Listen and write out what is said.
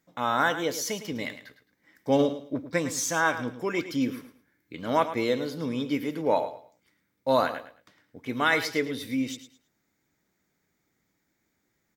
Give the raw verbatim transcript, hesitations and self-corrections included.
a área sentimento, com o pensar no coletivo e não apenas no individual. Ora, o que mais temos visto